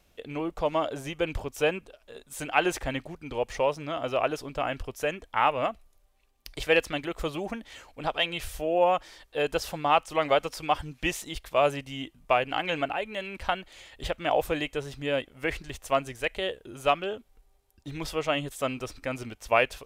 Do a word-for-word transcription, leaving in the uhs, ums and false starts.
null Komma sieben Prozent. Das sind alles keine guten Drop-Chancen, ne? Also alles unter ein Prozent, aber ich werde jetzt mein Glück versuchen und habe eigentlich vor, äh, das Format so lange weiterzumachen, bis ich quasi die beiden Angeln mein eigen nennen kann. Ich habe mir auferlegt, dass ich mir wöchentlich zwanzig Säcke sammle. Ich muss wahrscheinlich jetzt dann das Ganze mit zwei